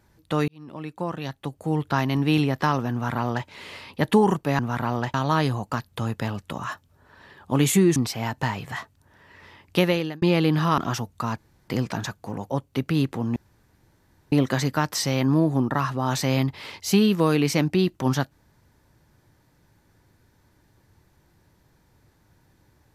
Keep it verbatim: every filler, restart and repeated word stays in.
Toihin oli korjattu kultainen vilja talven varalle ja turpean varalle ja laiho kattoi peltoa. Oli syysseä päivä. Keveillä mielin haan asukkaat iltansa kulu otti piipun, vilkasi katseen muuhun rahvaaseen, siivoili sen piippunsa